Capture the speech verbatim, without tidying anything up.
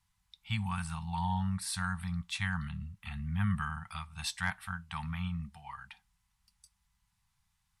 He was a long-serving chairman and member of the Stratford Domain Board.